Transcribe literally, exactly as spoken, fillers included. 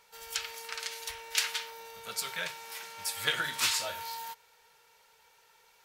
That's okay. It's very precise.